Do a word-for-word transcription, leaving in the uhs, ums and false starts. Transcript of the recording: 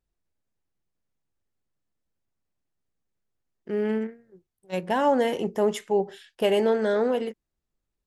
Hum, legal, né? Então, tipo, querendo ou não, ele